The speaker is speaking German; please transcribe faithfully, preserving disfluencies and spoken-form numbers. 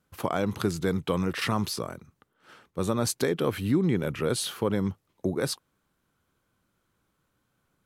vor allem Präsident Donald Trump sein. Bei seiner State of Union Address vor dem U S